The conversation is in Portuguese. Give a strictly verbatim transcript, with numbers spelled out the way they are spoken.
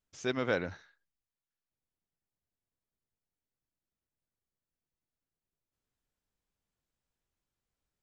Você, meu velho.